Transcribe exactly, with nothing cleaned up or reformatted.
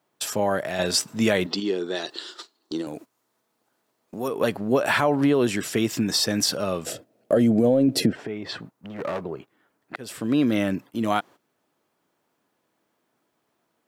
as far as the idea that, you know, what, like what, how real is your faith in the sense of, are you willing to face your ugly? Because for me, man, you know, I,